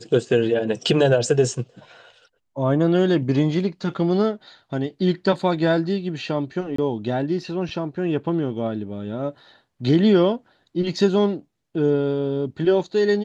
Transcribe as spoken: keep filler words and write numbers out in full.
gösterir yani. Kim ne derse desin. Aynen öyle. Birincilik takımını hani ilk defa geldiği gibi şampiyon, yok geldiği sezon şampiyon yapamıyor galiba ya. Geliyor ilk sezon e, playoff'ta eleniyor.